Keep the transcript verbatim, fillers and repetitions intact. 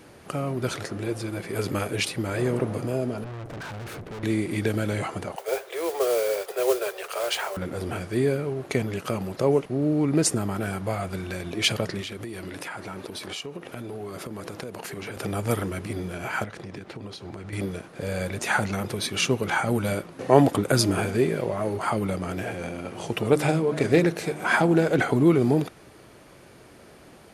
ودخلت البلاد زادة في أزمة اجتماعية وربما معناها تنحرف إلى ما لا يحمد عقباه. اليوم تناولنا النقاش حول الأزمة هذه وكان لقاء مطول ولمسنا معناها بعض الإشارات الإيجابية من الاتحاد العام التونسي للشغل، أنه فما تطابق في وجهات النظر ما بين حركة نداء تونس وما بين الاتحاد العام التونسي للشغل حول عمق الأزمة هذه وحول معناها خطورتها وكذلك حول الحلول الممكن